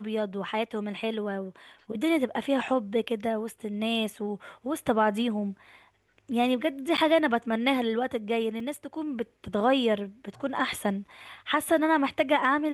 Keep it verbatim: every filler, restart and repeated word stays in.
ابيض وحياتهم الحلوه و... والدنيا تبقى فيها حب كده وسط الناس و... وسط بعضيهم. يعني بجد دي حاجة انا بتمناها للوقت الجاي، ان الناس تكون بتتغير، بتكون احسن. حاسة ان انا محتاجة اعمل